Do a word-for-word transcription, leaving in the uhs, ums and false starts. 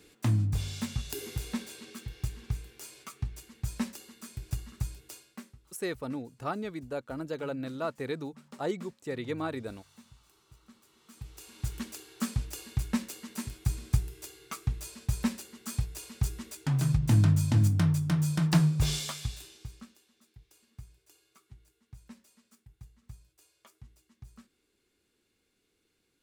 ಯೋಸೇಫನು ಧಾನ್ಯವಿದ್ದ ಕಣಜಗಳನ್ನೆಲ್ಲಾ ತೆರೆದು ಐಗುಪ್ತ್ಯರಿಗೆ ಮಾರಿದನು.